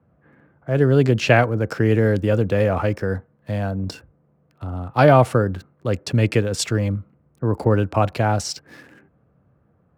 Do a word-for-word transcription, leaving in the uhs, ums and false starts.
I had a really good chat with a creator the other day, a hiker, and uh, I offered like to make it a stream, a recorded podcast.